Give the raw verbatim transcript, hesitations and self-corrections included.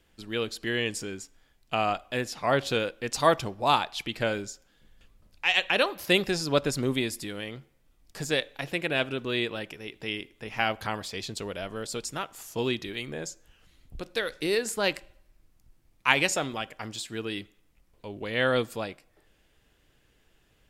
real experiences. Uh, it's hard to it's hard to watch because I I don't think this is what this movie is doing, because it I think inevitably like they, they they have conversations or whatever, so it's not fully doing this, but there is like I guess I'm like I'm just really aware of like